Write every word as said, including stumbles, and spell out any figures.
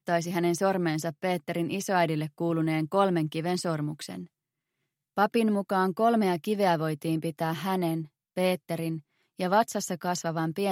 osoittaisi hänen sormensa Peterin isoäidille kuuluneen kolmen kiven sormuksen. Papin mukaan kolmea kiveä voitiin pitää hänen, Peterin ja vatsassa kasvavan pienen